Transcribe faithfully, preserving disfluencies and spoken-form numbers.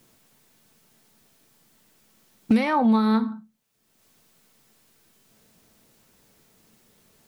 没有吗？